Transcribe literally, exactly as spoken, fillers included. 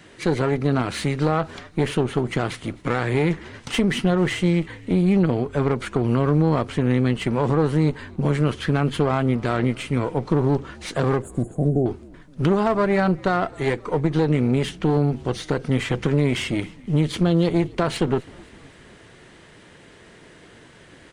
se zalidněná sídla jsou součástí Prahy, čímž naruší i jinou evropskou normu a přinejmenším ohrozí možnost financování dálničního okruhu z evropských fondů. Druhá varianta je k obydleným místům podstatně šetrnější, nicméně i ta se do